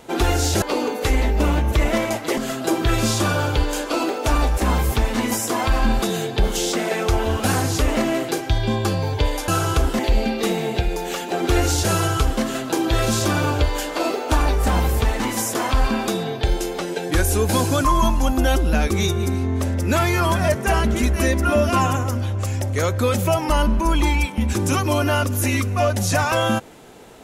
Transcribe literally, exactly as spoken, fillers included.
Souvent qu'on nous au monde dans la rue, non yon état qui déplorable, que code fait mal pour lui, tout le monde a petit pot de